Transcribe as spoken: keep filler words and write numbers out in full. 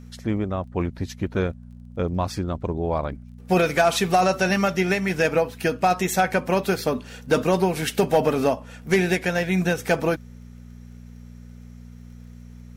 шливи на политичките маси на проговарање. Поред Гаши, владата нема дилеми да Европскиот пат и сака процесот да продолжи што побрзо. Вели дека на еден денска број